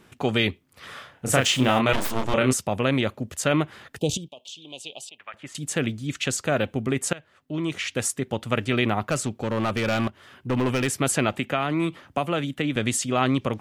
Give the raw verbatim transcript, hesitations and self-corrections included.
Kovi. Začínáme rozhovorem s Pavlem Jakubcem, kteří patří mezi asi dva tisíce lidí v České republice, u nichž testy potvrdili nákazu koronavirem. Domluvili jsme se na tykání. Pavle, vítej ve vysílání programu